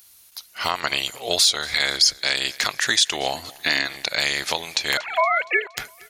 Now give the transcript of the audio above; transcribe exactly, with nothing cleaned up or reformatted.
Harmony also has a country store and a volunteer